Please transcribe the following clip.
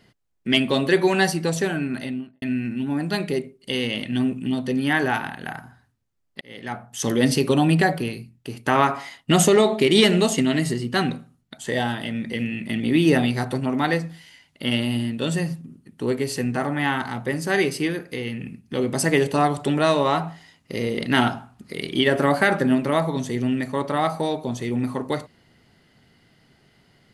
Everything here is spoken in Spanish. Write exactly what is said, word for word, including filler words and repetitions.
Me encontré con una situación en, en- en un momento en que eh, no, no tenía la, la, eh, la solvencia económica que, que estaba no solo queriendo, sino necesitando. O sea, en, en- en mi vida, mis gastos normales. Eh, entonces tuve que sentarme a, a pensar y decir, eh, lo que pasa es que yo estaba acostumbrado a, eh, nada, eh, ir a trabajar, tener un trabajo, conseguir un mejor trabajo, conseguir un mejor puesto